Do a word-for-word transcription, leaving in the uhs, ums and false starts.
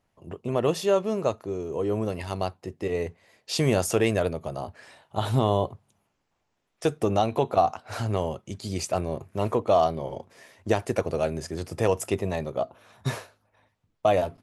ろ今、ロシア文学を読むのにハマってて、趣味はそれになるのかな。あの、ちょっと何個か、あの、行き来した、あの、何個か、あの、やってたことがあるんですけど、ちょっと手をつけてないのがいっぱいあって、